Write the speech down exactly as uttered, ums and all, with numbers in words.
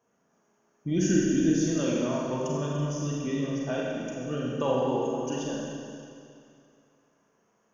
于是局的新乐园和空联公司决定采取重振道路和支线。